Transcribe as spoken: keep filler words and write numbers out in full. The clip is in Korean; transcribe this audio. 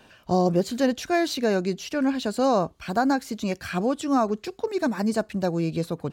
어, 며칠 전에 추가열 씨가 여기 출연을 하셔서 바다 낚시 중에 갑오징어하고 쭈꾸미가 많이 잡힌다고 얘기했었거든요.